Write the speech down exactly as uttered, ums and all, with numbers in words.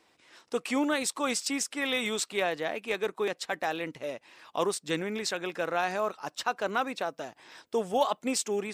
तो क्यों ना इसको इस चीज के लिए यूज किया जाए कि अगर कोई अच्छा टैलेंट है और उस जेन्युइनली स्ट्रगल कर रहा है और अच्छा करना भी चाहता है, तो वो अपनी स्टोरी